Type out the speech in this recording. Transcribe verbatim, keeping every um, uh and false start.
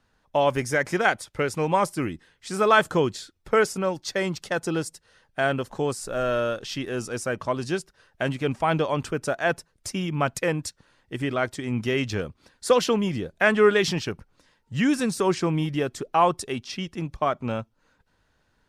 of exactly that, personal mastery. She's a life coach, personal change catalyst, and of course, uh, she is a psychologist. And you can find her on Twitter at T Matent if you'd like to engage her. Social media and your relationship. Using social media to out a cheating partner